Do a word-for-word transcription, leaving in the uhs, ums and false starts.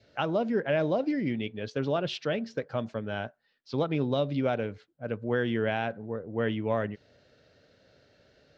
I love your, and I love your uniqueness. There's a lot of strengths that come from that. So let me love you out of, out of where you're at and where, where you are in your